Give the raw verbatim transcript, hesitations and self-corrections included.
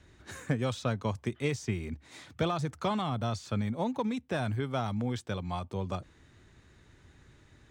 jossain kohti esiin. Pelasit Kanadassa, niin onko mitään hyvää muistelmaa tuolta